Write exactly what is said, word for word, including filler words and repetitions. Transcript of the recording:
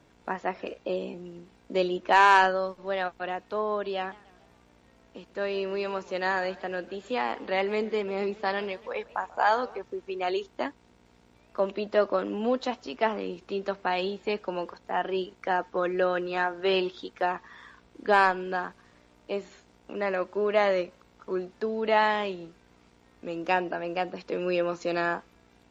pasajes eh, delicados, buena oratoria. Estoy muy emocionada de esta noticia. Realmente me avisaron el jueves pasado que fui finalista. Compito con muchas chicas de distintos países como Costa Rica, Polonia, Bélgica, Uganda. Es una locura de cultura y me encanta, me encanta, estoy muy emocionada.